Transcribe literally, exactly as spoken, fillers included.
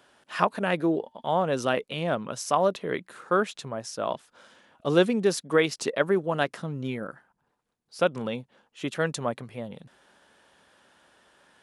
How can I go on as I am, a solitary curse to myself, a living disgrace to everyone I come near? Suddenly, she turned to my companion.